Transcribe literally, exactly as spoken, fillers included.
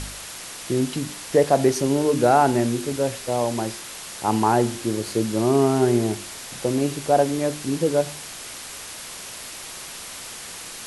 Tem que ter a cabeça no lugar, né? Nunca gastar mais a mais do que você ganha. Também se o cara ganha trinta, gasta